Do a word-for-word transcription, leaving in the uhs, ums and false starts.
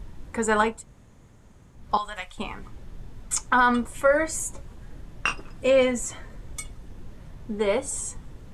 because I liked all that I can. Um, first is this.